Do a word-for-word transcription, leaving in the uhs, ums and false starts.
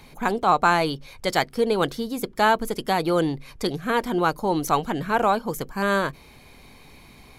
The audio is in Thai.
ครั้งต่อไปจะจัดขึ้นในวันที่ยี่สิบเก้าพฤศจิกายนถึงห้าธันวาคมสองพันห้าร้อยหกสิบห้า